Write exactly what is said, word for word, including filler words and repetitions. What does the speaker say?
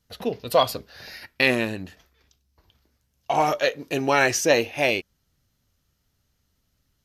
That's cool. That's awesome. And uh, and when I say, hey,